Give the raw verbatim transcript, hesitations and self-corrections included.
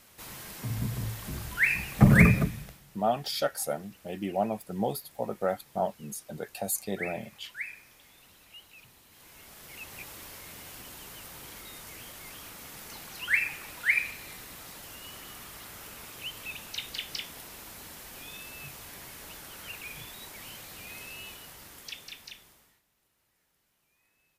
Mount Shuksan may be one of the most photographed mountains in the Cascade Range.